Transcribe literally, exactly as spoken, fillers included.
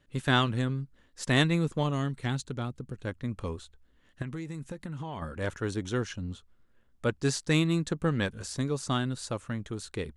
He found him, standing with one arm cast about the protecting post, and breathing thick and hard after his exertions, but disdaining to permit a single sign of suffering to escape.